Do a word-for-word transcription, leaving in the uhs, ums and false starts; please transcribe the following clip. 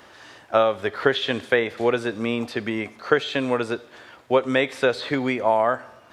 of the Christian faith. What does it mean to be Christian? What is it? What makes us who we are?